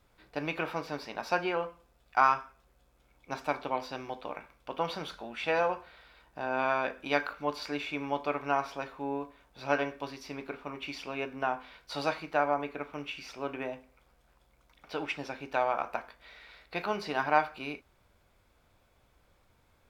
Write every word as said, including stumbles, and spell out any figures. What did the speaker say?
Ten mikrofon jsem si nasadil a nastartoval jsem motor. Potom jsem zkoušel, jak moc slyším motor v náslechu vzhledem k pozici mikrofonu číslo jedna, co zachytává mikrofon číslo dvě, co už nezachytává a tak. Ke konci nahrávky